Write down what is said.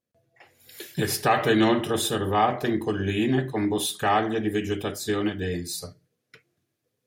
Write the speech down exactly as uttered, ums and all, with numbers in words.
È stata inoltre osservata in colline con boscaglie di vegetazione densa.